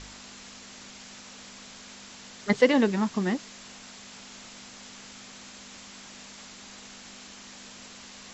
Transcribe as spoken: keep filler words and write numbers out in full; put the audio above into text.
¿En serio es lo que más comes?